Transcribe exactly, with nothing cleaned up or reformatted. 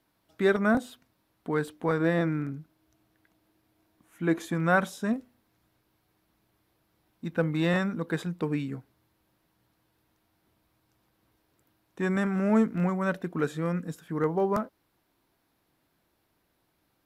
piernas pues pueden flexionarse y también lo que es el tobillo. Tiene muy muy buena articulación esta figura boba.